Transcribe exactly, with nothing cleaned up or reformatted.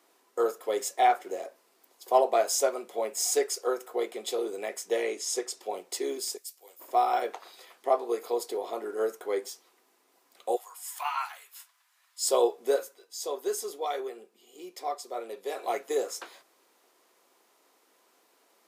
earthquakes after that. It's followed by a seven point six earthquake in Chile the next day, six point two, six point five, probably close to one hundred earthquakes over five. So this, so this is why when he talks about an event like this,